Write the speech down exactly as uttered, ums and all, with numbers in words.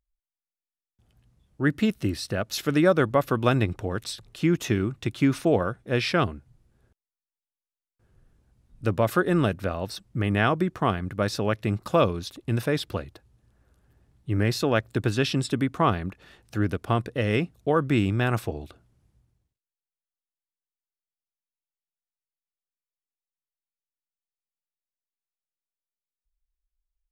Repeat these steps for the other buffer blending ports Q two to Q four as shown. The buffer inlet valves may now be primed by selecting Closed in the faceplate. You may select the positions to be primed through the Pump A or B manifold.